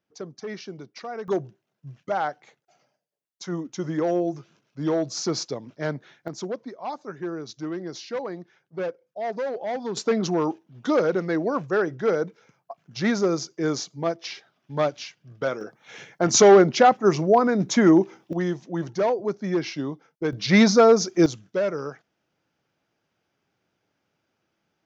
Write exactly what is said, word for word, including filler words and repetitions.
temptation to try to go back to, to the old the old system. And, and so what the author here is doing is showing that although all those things were good, and they were very good, Jesus is much, much better. And so in chapters one and two, we've, we've dealt with the issue that Jesus is better